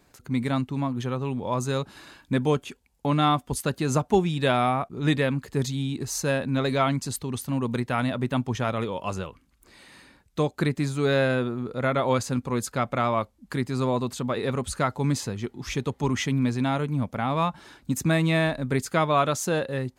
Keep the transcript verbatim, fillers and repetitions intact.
k migrantům a k žadatelům o azyl, neboť ona v podstatě zapovídá lidem, kteří se nelegální cestou dostanou do Británie, aby tam požádali o azyl. To kritizuje Rada O S N pro lidská práva, kritizovala to třeba i Evropská komise, že už je to porušení mezinárodního práva. Nicméně britská vláda se